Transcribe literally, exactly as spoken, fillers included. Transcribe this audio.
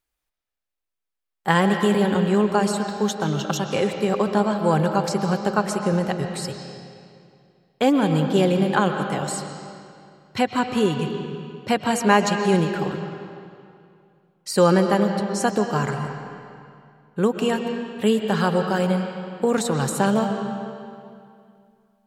Äänikirjan on julkaissut kustannusosakeyhtiö Otava vuonna kaksituhattakaksikymmentäyksi. Englanninkielinen alkuteos. Peppa Pig, Peppa's Magic Unicorn. Suomentanut Satu Karho. Lukijat Riitta Havukainen, Ursula Salo,